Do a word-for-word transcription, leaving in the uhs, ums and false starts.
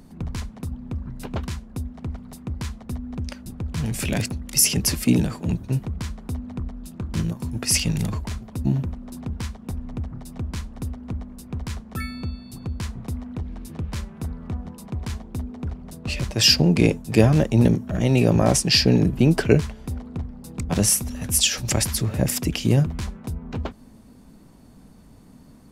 Vielleicht ein bisschen zu viel nach unten. Und noch ein bisschen nach oben. Ich hätte das schon ge gerne in einem einigermaßen schönen Winkel. Aber das ist jetzt schon fast zu heftig hier.